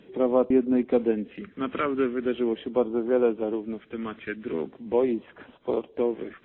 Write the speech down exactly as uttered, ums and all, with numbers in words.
sprawa jednej kadencji. Naprawdę wydarzyło się bardzo wiele, zarówno w temacie dróg, boisk sportowych,